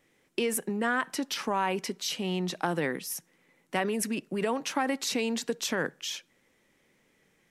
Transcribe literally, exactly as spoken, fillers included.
is not to try to change others. That means we, we don't try to change the church.